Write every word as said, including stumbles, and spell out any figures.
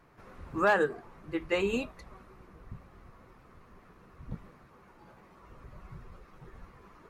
Well, did they eat.